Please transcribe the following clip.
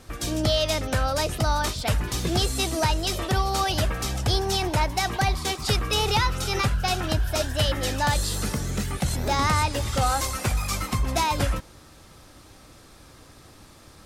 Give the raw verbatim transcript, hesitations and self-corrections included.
Не вернулась лошадь, ни седла, ни сбруи, и не надо больше четырех стенах томиться день и ночь. Далеко, далеко.